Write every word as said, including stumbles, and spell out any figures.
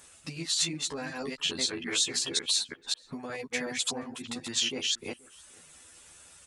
These two slag bitches are your sisters, whom I have transformed into this shape.